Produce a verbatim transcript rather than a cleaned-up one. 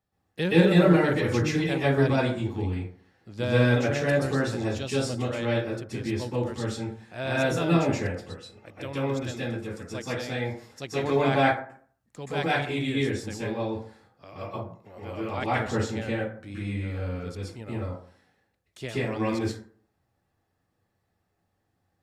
In, in, in America, if we're treating everybody equally, then a trans person has just as much right to be a spokesperson as a non-trans person. I don't understand the difference. It's like saying, it's like going back, go back eighty years and say, well, a, a, a black person can't be, uh, this, you know, can't run this